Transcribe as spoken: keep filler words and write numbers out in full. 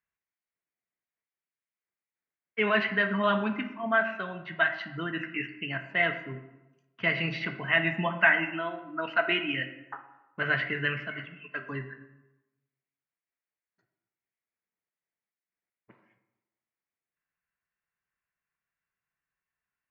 Eu acho que deve rolar muita informação de bastidores que eles têm acesso, que a gente, tipo, réis mortais não, não saberia. Mas acho que eles devem saber de muita coisa.